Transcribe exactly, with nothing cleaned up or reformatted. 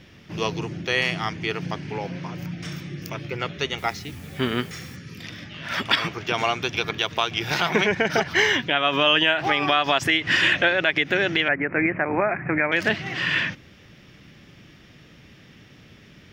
dua grup teh hampir empat puluh empat empat genep teh yang kasih. Heeh. Kerja malam teh juga kerja pagi rame. Enggak apa-apanya meng bae pasti udah gitu dilanjut lagi sarua gawe teh.